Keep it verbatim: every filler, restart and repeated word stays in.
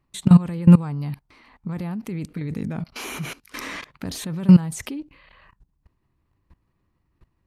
районування. Варіанти відповідей, да. Перше – Вернадський.